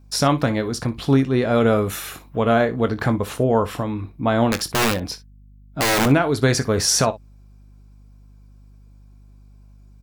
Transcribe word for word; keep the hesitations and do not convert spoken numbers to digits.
something. It was completely out of what I what had come before from my own experience. Um, and that was basically self